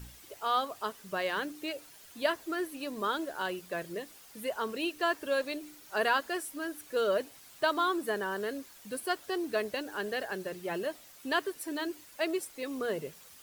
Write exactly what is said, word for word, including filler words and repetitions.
آو اکھ بیان تہِ یتھ منٛز یہِ منٛگ آیہِ کرنہٕ زِ امریکہ ترٛٲوِن عراقس منٛز قٲد تمام زنانن دُستتھن گھنٹن اندر اندر یلہٕ نتہٕ ژھٕنن أمِس تِم مٲرِتھ۔